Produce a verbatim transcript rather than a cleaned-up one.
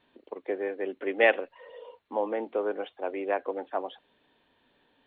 porque desde el primer momento de nuestra vida comenzamos